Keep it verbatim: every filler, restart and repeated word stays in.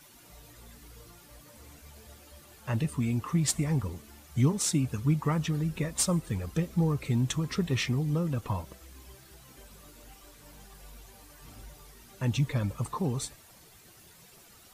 And if we increase the angle, you'll see that we gradually get something a bit more akin to a traditional Lollapop. And you can, of course,